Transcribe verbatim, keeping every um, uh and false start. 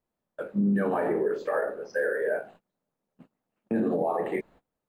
I have no idea where to start in this area. And in a lot of cases,